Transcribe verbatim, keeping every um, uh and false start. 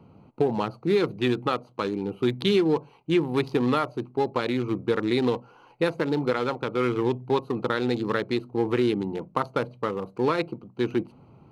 по Москве, в девятнадцать по Вильнюсу и Киеву и в восемнадцать по Парижу, Берлину и остальным городам, которые живут по центральноевропейскому времени. Поставьте, пожалуйста, лайки, подпишитесь